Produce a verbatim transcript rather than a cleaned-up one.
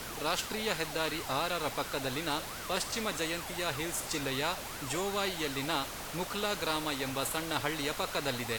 ರಾಷ್ಟ್ರೀಯ ಹೆದ್ದಾರಿ ಆರರ ಪಕ್ಕದಲ್ಲಿನ ಪಶ್ಚಿಮ ಜಯಂತಿಯಾ ಹಿಲ್ಸ್ ಜಿಲ್ಲೆಯ ಜೋವಾಯಿಯಲ್ಲಿನ ಮುಖ್ಲಾ ಗ್ರಾಮ ಎಂಬ ಸಣ್ಣ ಹಳ್ಳಿಯ ಪಕ್ಕದಲ್ಲಿದೆ.